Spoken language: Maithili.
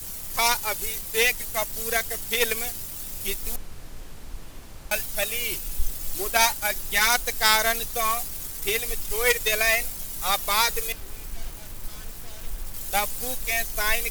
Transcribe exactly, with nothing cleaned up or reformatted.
था अभिषेक कपूरक फिल्म कितु छली, मुदा अज्ञात कारण सँ फिल्म छोड़ि देलनि आ बाद में तब्बू के साइन